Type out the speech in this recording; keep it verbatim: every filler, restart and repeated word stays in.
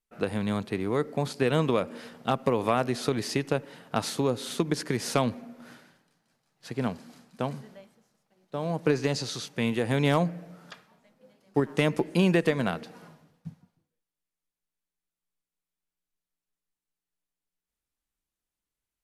da reunião anterior, considerando-a aprovada e solicita a sua subscrição. Isso aqui não. Então, então a presidência suspende a reunião por tempo indeterminado.